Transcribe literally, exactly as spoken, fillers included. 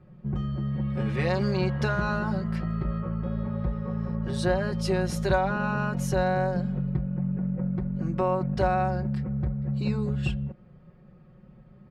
Wiem i tak, że cię stracę, bo tak już